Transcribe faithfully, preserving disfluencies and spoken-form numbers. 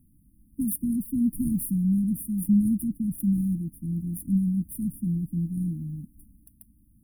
His fashion Cassie notices major personality changes and an obsession with environment.